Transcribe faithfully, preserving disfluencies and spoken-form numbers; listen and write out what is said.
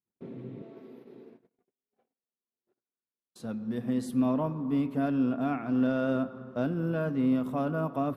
سبح اسم ربك الأعلى الذي خلق